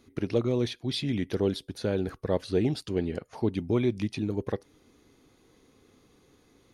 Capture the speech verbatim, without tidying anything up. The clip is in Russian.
Предлагалось усилить роль специальных прав заимствования в ходе более длительного процесса.